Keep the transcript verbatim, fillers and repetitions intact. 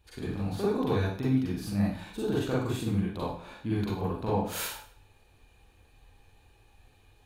けれども、そういうことをやってみてですね、ちょっと比較してみるというところと、